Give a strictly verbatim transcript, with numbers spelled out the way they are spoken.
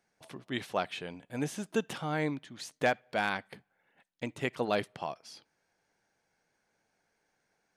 reflection, and this is the time to step back and take a life pause.